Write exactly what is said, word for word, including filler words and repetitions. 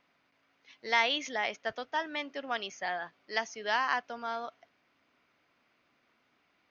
La isla está totalmente urbanizada, la ciudad ha tomado